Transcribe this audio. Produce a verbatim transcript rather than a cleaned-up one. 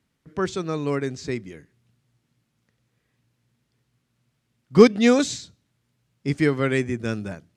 personal Lord and Savior. Good news, if you've already done that.